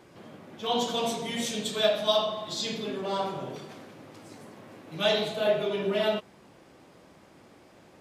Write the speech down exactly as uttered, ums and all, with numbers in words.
John's contribution to our club is simply remarkable. He made his debut in round